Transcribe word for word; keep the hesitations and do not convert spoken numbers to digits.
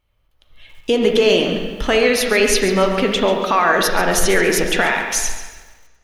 In the game, players race remote-controlled cars on a series of tracks.